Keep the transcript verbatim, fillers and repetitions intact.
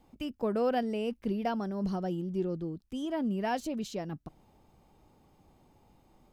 ತರಬೇತಿ ಕೊಡೋರಲ್ಲೇ ಕ್ರೀಡಾ ಮನೋಭಾವ ಇಲ್ದಿರೋದು ತೀರಾ ನಿರಾಶೆ ವಿಷ್ಯನಪ.